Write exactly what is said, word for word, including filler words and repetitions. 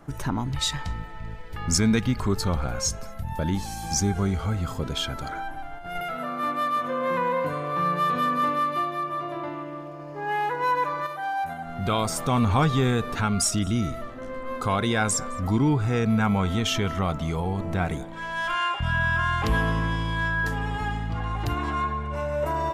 تمام میشم. زندگی کوتاه است ولی زیبایی های خودش را داره. داستان‌های تمثیلی، کاری از گروه نمایش رادیو دری.